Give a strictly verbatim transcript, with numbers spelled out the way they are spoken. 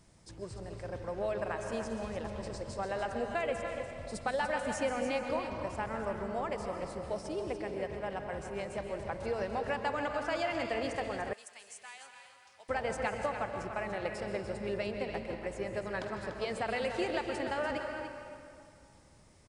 discurso en el que reprobó el racismo y el acoso sexual a las mujeres. Sus palabras hicieron eco, empezaron los rumores sobre su posible candidatura a la presidencia por el Partido Demócrata. Bueno, pues ayer en entrevista con la revista InStyle, Oprah descartó participar en la elección del dos mil veinte, en la que el presidente Donald Trump se piensa reelegir. La presentadora dijo